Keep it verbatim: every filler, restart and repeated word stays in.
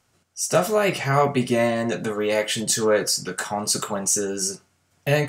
Stuff like how it began, the reaction to it, the consequences, and